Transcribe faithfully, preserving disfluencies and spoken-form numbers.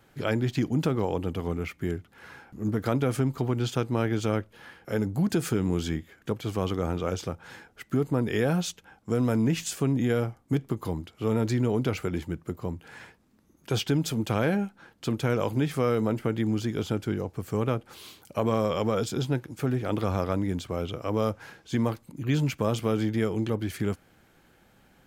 eigentlich die untergeordnete Rolle spielt. Ein bekannter Filmkomponist hat mal gesagt, eine gute Filmmusik, ich glaube, das war sogar Hans Eisler, spürt man erst, wenn man nichts von ihr mitbekommt, sondern sie nur unterschwellig mitbekommt. Das stimmt zum Teil, zum Teil auch nicht, weil manchmal die Musik ist natürlich auch befördert. Aber, aber es ist eine völlig andere Herangehensweise. Aber sie macht Riesenspaß, weil sie dir unglaublich viele